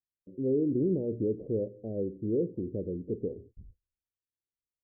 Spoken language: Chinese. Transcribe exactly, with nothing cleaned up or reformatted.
为鳞毛蕨科耳蕨属下的一个种。